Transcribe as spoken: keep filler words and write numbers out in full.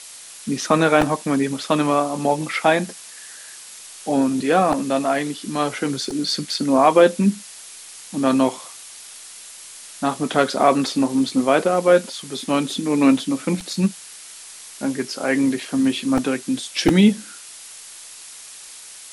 in die Sonne reinhocken, wenn die Sonne mal am Morgen scheint. Und ja, und dann eigentlich immer schön bis siebzehn Uhr arbeiten und dann noch nachmittags, abends noch ein bisschen weiterarbeiten, so bis neunzehn Uhr, neunzehn Uhr fünfzehn. Dann geht es eigentlich für mich immer direkt ins Gymi.